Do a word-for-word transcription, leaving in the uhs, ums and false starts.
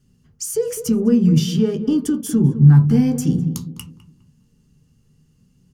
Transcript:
sixty wey you share into two na thirty.